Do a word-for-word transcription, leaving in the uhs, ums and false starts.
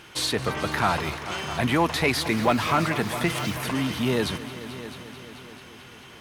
sip of Bacardi, and you're tasting one hundred fifty-three years of